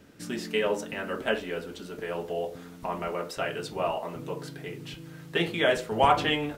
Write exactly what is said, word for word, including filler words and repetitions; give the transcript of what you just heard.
scales and arpeggios, which is available on my website as well on the books page. Thank you guys for watching.